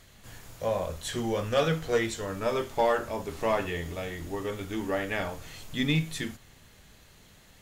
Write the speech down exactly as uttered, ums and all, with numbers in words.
uh, to another place or another part of the project, like we're going to do right now, you need to